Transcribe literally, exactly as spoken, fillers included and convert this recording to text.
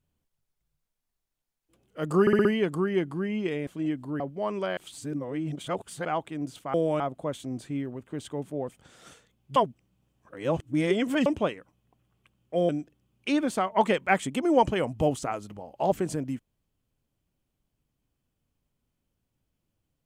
Agree, agree, agree, and fully agree. One last Falcons five questions here with Chris Goforth. So, we have one player on either side. Okay, actually, give me one player on both sides of the ball, offense and defense.